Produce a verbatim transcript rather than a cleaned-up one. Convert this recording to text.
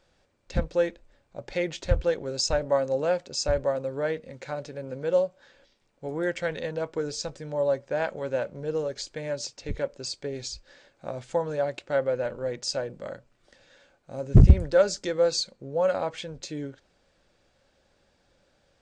template, a page template with a sidebar on the left, a sidebar on the right, and content in the middle. What we're trying to end up with is something more like that, where that middle expands to take up the space uh, formerly occupied by that right sidebar. Uh, the theme does give us one option to